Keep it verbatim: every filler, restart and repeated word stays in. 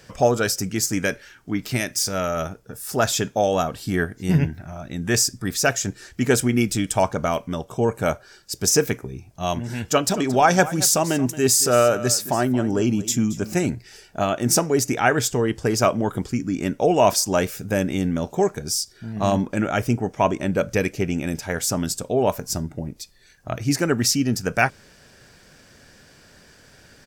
Apologize to Gisli that we can't uh, flesh it all out here in mm-hmm. uh, in this brief section because we need to talk about Melkorka specifically. Um, mm-hmm. John, tell so me, tell why me, have why we have summoned, summoned this uh, this, this fine young lady, lady to the thing? Uh, in some ways, the Iris story plays out more completely in Olaf's life than in Melkorka's. Mm-hmm. Um, and I think we'll probably end up dedicating an entire summons to Olaf at some point. Uh, he's going to recede into the back.